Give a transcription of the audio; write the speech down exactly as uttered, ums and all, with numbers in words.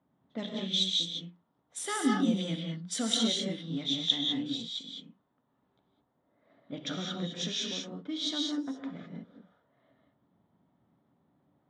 czterdzieści. Sam nie wiem, co się w nich jeszcze mieści. Lecz choćby przyszło tysiąc atletów,